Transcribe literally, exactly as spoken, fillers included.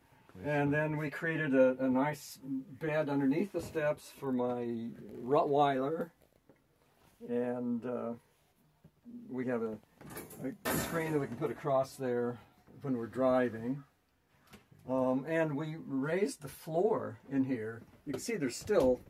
And then we created a, a nice bed underneath the steps for my Rottweiler. And uh, we have a, a screen that we can put across there when we're driving. Um, and we raised the floor in here. You can see there's still